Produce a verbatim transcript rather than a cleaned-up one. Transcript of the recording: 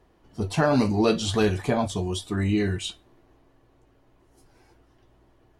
The term of the Legislative Council was three years.